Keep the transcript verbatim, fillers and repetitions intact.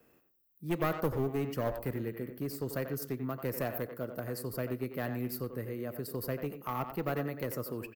ये बात तो हो गई जॉब के रिलेटेड कि सोसाइटल स्टिग्मा कैसे अफेक्ट करता है, सोसाइटी के क्या नीड्स होते हैं या फिर सोसाइटी आपके बारे में कैसा सोचती